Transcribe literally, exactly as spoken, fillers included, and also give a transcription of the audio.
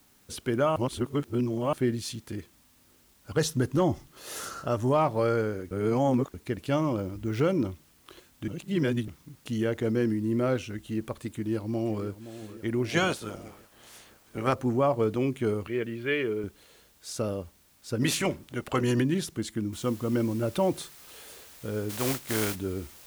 aspect-là, ce que Benoît félicité. Reste maintenant à voir euh, euh, quelqu'un de jeune, de, qui, qui a quand même une image qui est particulièrement euh, élogieuse, va pouvoir euh, donc euh, réaliser euh, sa, sa mission de Premier ministre, puisque nous sommes quand même en attente euh, donc, euh, de,